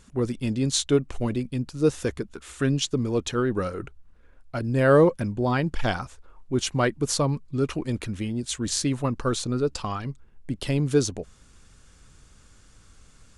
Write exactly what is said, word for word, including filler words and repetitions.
where the Indians stood pointing into the thicket that fringed the military road, a narrow and blind path, which might with some little inconvenience receive one person at a time, became visible.